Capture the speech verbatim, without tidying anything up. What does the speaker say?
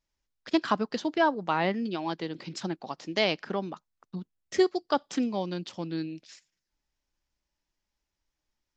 그냥 가볍게 소비하고 마는 영화들은 괜찮을 것 같은데 그런 막 노트북 같은 거는 저는